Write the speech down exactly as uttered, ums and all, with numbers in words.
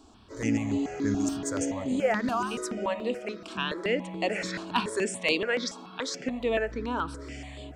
painting and be successful. Yeah, no, it's wonderfully candid as a statement. I just, I just couldn't do anything else.